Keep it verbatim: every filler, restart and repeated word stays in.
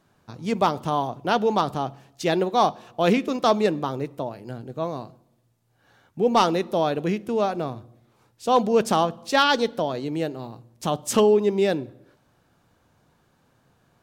ยิบบางทอนะบัวบางทอเจียนก็อ๋อฮิตุนตาเมียนบางในต่อยนะนึกก็อ๋อบัวบางในต่อยเดี๋ยวไปฮิตัวเนาะซ้อมบัวชาวจ้าในต่อยยี่เมียนอ๋อชาวโชยี่เมียน